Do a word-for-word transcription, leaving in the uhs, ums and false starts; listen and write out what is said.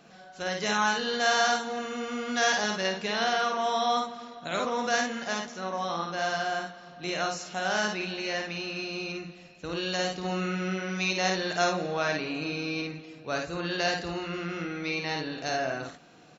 فجعلناهن أبكارا عربا أترابا لأصحاب اليمين ثلة من الأولين وثلة من الآخرين